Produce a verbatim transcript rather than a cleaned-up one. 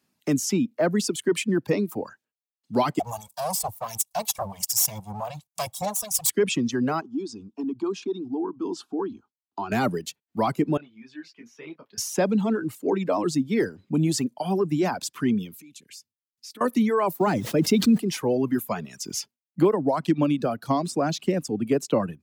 and see every subscription you're paying for. Rocket Money also finds extra ways to save you money by canceling subscriptions you're not using and negotiating lower bills for you. On average, Rocket Money users can save up to seven hundred forty dollars a year when using all of the app's premium features. Start the year off right by taking control of your finances. Go to rocketmoney.com slash cancel to get started.